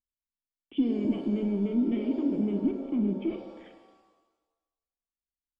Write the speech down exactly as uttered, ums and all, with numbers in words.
Thì bạn mình đến đấy xong rồi mình hít xong mình chết.